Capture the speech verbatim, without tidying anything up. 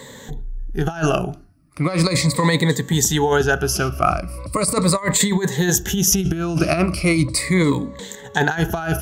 Ivilo, congratulations for making it to P C Wars Episode five. First up is Archie with his P C build M K two, an i five